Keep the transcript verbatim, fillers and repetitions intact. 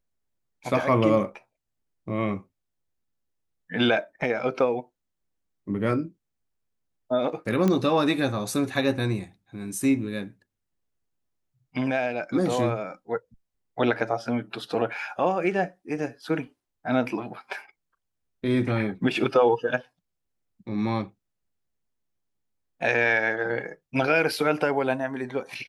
صح ولا متأكد؟ غلط؟ اه. لا، هي اوتاوا. بجد؟ اه. تقريبا اوتاوا دي كانت عاصمة حاجة تانية، انا نسيت بجد. لا لا، ماشي. اوتاوا و- ولا كانت عاصمة استراليا. اه، ايه ده ايه ده، سوري، انا اتلخبطت. ايه طيب؟ مش اوتاوا فعلا. امال؟ آه... نغير السؤال طيب ولا هنعمل ايه دلوقتي؟